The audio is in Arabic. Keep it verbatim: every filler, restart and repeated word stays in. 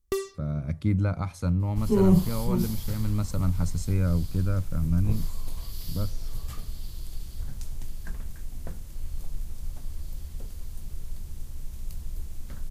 فاكيد لا احسن نوع مثلا فيها هو اللي مش هيعمل مثلا حساسية او كده، فاهماني؟ بس